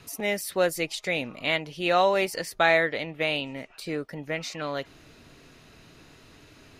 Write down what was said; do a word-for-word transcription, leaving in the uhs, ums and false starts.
His earnestness was extreme, and he always aspired in vain to conventional